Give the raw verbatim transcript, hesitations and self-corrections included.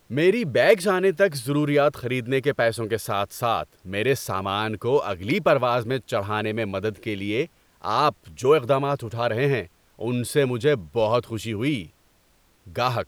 میری بیگز آنے تک ضروریات خریدنے کے پیسوں کے ساتھ ساتھ میرے سامان کو اگلی پرواز میں چڑھانے میں مدد کے لیے آپ جو اقدامات اٹھا رہے ہیں ان سے مجھے بہت خوشی ہوئی۔ (گاہک)